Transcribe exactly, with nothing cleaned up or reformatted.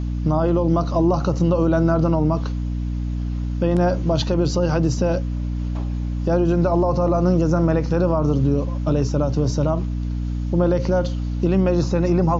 nail olmak, Allah katında ölenlerden olmak. Ve yine başka bir sahih hadiste yeryüzünde Allah-u Teala'nın gezen melekleri vardır diyor aleyhissalatü vesselam. Bu melekler ilim meclislerine, ilim